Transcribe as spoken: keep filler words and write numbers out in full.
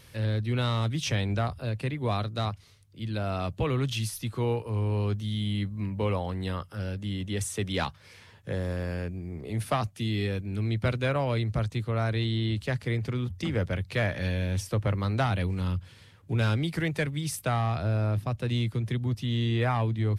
eh, di una vicenda eh, che riguarda il polo logistico eh, di Bologna, eh, di, di S D A. Eh, infatti eh, non mi perderò in particolari chiacchiere introduttive, perché eh, sto per mandare una, una micro intervista eh, fatta di contributi audio